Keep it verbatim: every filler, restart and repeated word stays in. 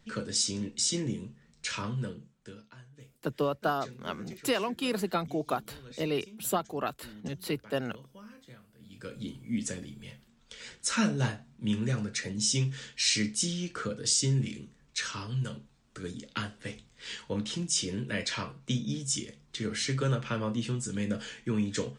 可的心心灵常能得安慰. Tuota, siellä on kirsikan kukat, eli sakurat nyt sitten. 一个隐喻在里面，灿烂明亮的晨星使饥渴的心灵常能得以安慰。我们听琴来唱第一节，这首诗歌呢，盼望弟兄姊妹呢用一种